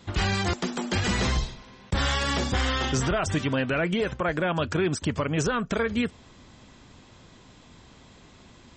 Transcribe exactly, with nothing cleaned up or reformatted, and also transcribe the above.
Здравствуйте, мои дорогие. Это программа «Крымский пармезан». Традиция.